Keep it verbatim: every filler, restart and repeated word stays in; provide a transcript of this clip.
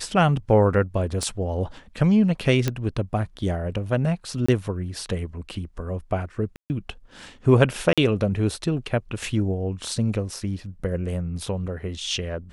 Land bordered by this wall communicated with the backyard of an ex-livery stable keeper of bad repute, who had failed and who still kept a few old single-seated berlins under his shed.